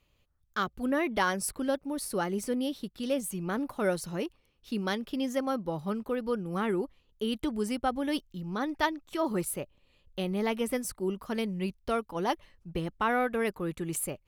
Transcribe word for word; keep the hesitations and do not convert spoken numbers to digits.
আপোনাৰ ডাঞ্চ স্কুলত মোৰ ছোৱালীজনীয়ে শিকিলে যিমান খৰচ হয় সিমানখিনি যে মই বহন কৰিব নোৱাৰো এইটো বুজি পাবলৈ ইমান টান কিয় হৈছে? এনে লাগে যেন স্কুলখনে নৃত্যৰ কলাক বেপাৰৰ দৰে কৰি তুলিছে।